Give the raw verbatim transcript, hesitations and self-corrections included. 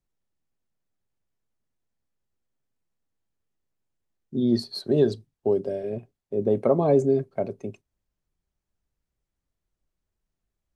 Isso, isso mesmo. Pô, é, é daí pra mais, né? O cara tem que.